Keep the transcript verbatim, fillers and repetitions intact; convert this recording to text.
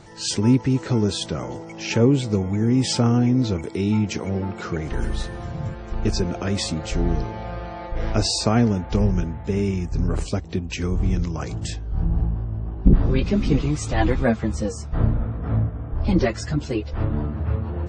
Sleepy Callisto shows the weary signs of age-old craters. It's an icy jewel, a silent dolmen bathed in reflected Jovian light. Recomputing standard references. Index complete.